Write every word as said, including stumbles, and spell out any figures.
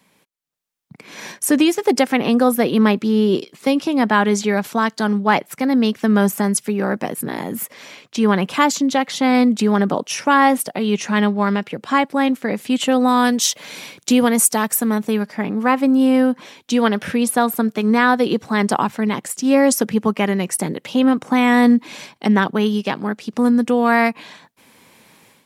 So these are the different angles that you might be thinking about as you reflect on what's going to make the most sense for your business. Do you want a cash injection? Do you want to build trust? Are you trying to warm up your pipeline for a future launch? Do you want to stack some monthly recurring revenue? Do you want to pre-sell something now that you plan to offer next year so people get an extended payment plan and that way you get more people in the door?